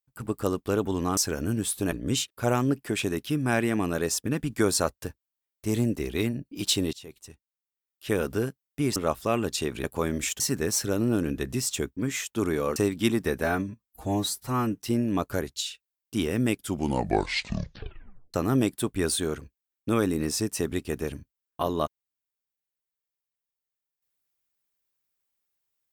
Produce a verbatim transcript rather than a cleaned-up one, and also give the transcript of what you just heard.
Ayakkabı kalıpları bulunan sıranın üstüne inmiş, karanlık köşedeki Meryem Ana resmine bir göz attı. Derin derin içini çekti. Kağıdı bir raflarla çevreye koymuştu. İkisi de sıranın önünde diz çökmüş duruyor. Sevgili dedem Konstantin Makariç diye mektubuna başladı. Sana mektup yazıyorum. Noel'inizi tebrik ederim. Allah